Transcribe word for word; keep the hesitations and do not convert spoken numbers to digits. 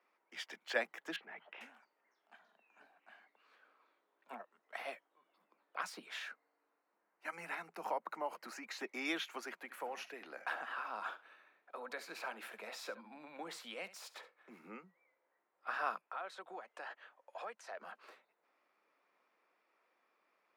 ist der Jack der Schnecke. Hä? Was ist? Ja, wir haben doch abgemacht, du seist der Erste, der sich dir vorstellen. Aha. Oh, das, das habe ich vergessen. Muss ich jetzt? Mhm. Aha, also gut. Heute zusammen.